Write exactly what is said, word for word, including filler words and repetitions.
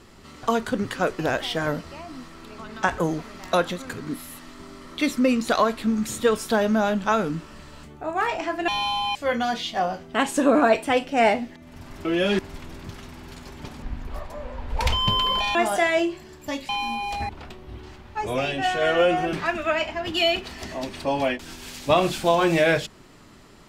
I couldn't cope without Sharon at all. I just couldn't. Just means that I can still stay in my own home. All right, have a nice for a nice shower. That's all right. Take care. Oh yeah. Nice right. day. Thank you. Hi, Stephen. Sharon. I'm all right. How are you? I'm fine. Mum's fine. Yes.